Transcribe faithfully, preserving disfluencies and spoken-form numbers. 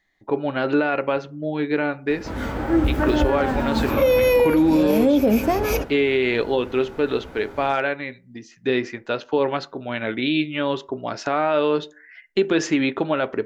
como unas larvas muy grandes, incluso algunos se los comen crudos, eh, otros pues los preparan en dis- de distintas formas, como en aliños, como asados, y pues sí vi como la